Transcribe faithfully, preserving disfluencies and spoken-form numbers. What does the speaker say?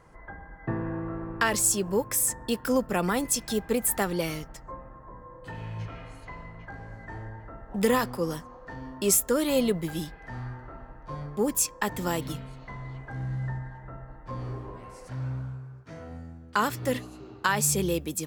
ар си Books и Клуб Романтики представляют Дракула. История любви. Путь отваги. Автор Ася Лебедев.